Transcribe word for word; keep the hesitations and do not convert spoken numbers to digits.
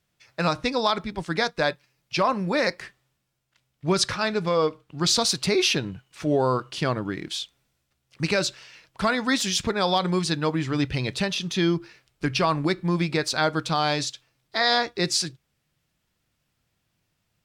And I think a lot of people forget that John Wick was kind of a resuscitation for Keanu Reeves, because Keanu Reeves was just putting out a lot of movies that nobody's really paying attention to. The John Wick movie gets advertised. Eh, it's a